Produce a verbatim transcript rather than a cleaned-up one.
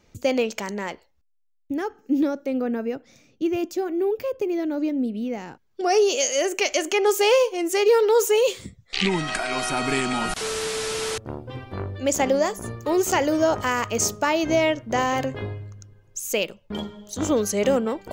en el canal. No, no tengo novio. Y de hecho, nunca he tenido novio en mi vida. Güey, es que, es que no sé. En serio, no sé. Nunca lo sabremos. ¿Me saludas? Un saludo a Spider Dar Cero. Eso es un cero, ¿no?